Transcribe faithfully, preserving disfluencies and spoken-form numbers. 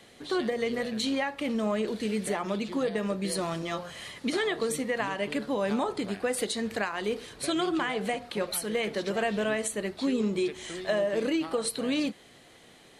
dell'energia che noi utilizziamo, di cui abbiamo bisogno. Bisogna considerare che poi molte di queste centrali sono ormai vecchie, obsolete, dovrebbero essere quindi eh, ricostruite.